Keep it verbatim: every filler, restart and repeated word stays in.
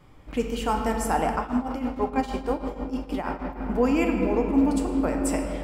কৃতি সন্তান সালেহ আহমদের প্রকাশিত ইকরা বইয়ের বড় উন্মোচন হয়েছে।